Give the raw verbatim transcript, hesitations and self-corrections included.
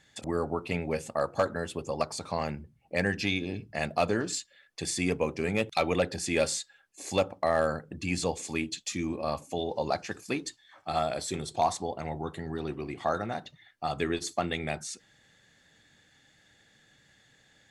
We're working with our partners with Alexicon Energy and others to see about doing it. I would like to see us flip our diesel fleet to a full electric fleet uh, as soon as possible, and we're working really, really hard on that. Uh, there is funding that's